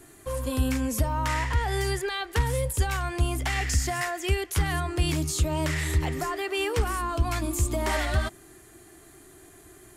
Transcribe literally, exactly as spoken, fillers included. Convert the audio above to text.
Things are, I lose my balance on these eggshells. You tell me to tread, I'd rather be wild one instead.